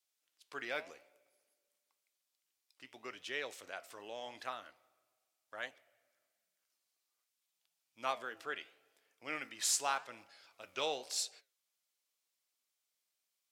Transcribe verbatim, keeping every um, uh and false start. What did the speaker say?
It's pretty ugly. People go to jail for that for a long time, right? Not very pretty. We don't want to be slapping adults